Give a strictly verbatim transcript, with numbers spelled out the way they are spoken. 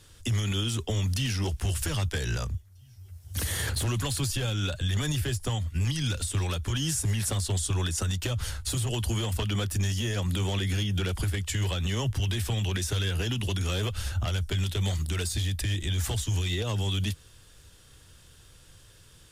et Meneuse ont dix jours pour faire appel. Sur le plan social, les manifestants, mille selon la police, mille cinq cents selon les syndicats, se sont retrouvés en fin de matinée hier devant les grilles de la préfecture à Niort pour défendre les salaires et le droit de grève, à l'appel notamment de la C G T et de Force ouvrière avant de